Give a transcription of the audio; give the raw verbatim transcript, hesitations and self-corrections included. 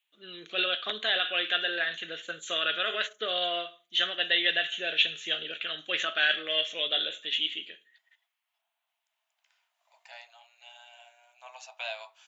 mh, quello che conta è la qualità delle lenti e del sensore, però questo diciamo che devi vederti le recensioni perché non puoi saperlo solo dalle specifiche. Ok, non, eh, non lo sapevo.